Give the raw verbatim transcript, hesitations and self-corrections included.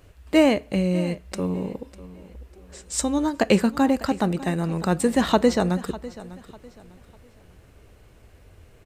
で、えー、とそのなんか描かれ方みたいなのが全然派手じゃなく